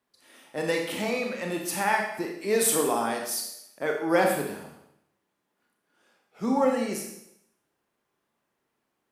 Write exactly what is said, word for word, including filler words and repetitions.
And they came and attacked the Israelites at Rephidim. Who are these